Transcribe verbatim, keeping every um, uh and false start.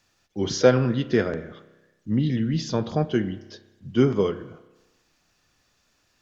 Au Salon littéraire, mille huit cent trente-huit, deux vols.